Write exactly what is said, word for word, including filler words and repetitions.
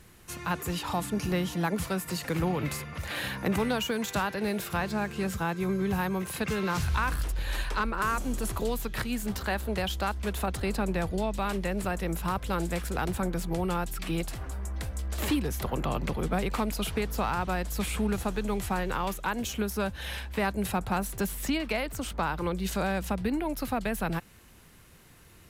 Hat sich hoffentlich langfristig gelohnt. Einen wunderschönen Start in den Freitag. Hier ist Radio Mülheim um Viertel nach acht. Am Abend das große Krisentreffen der Stadt mit Vertretern der Ruhrbahn, denn seit dem Fahrplanwechsel Anfang des Monats geht vieles drunter und drüber. Ihr kommt zu spät zur Arbeit, zur Schule, Verbindungen fallen aus, Anschlüsse werden verpasst. Das Ziel, Geld zu sparen und die Verbindung zu verbessern,